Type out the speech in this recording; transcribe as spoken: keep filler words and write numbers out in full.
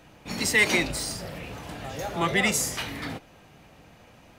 fifty seconds. Mabilis.